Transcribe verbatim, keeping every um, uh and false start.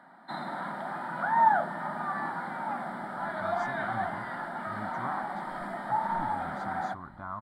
Consider they dropped a cable of some sort down.